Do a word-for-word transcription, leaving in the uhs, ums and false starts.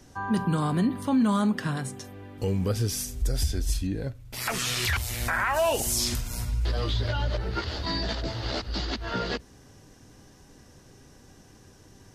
Mit Norman vom Normcast. Und was ist das jetzt hier? Au!